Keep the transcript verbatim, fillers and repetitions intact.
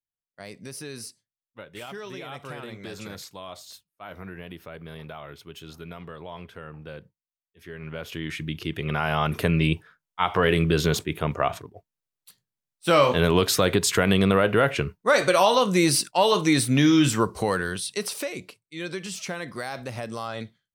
right? This is right. The, op- purely the an operating business metric. Lost five hundred eighty-five million dollars, which is the number long term that if you're an investor, you should be keeping an eye on. Can the operating business become profitable? So, and it looks like it's trending in the right direction. Right. But all of these all of these news reporters, it's fake. You know, they're just trying to grab the headline.